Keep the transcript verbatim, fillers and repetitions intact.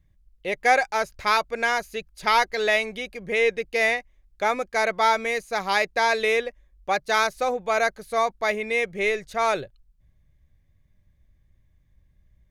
एकर स्थापना शिक्षाक लैङ्गिक भेदकेँ कम करबामे सहायता लेल पचासहु बरखसँ पहिने भेल छल।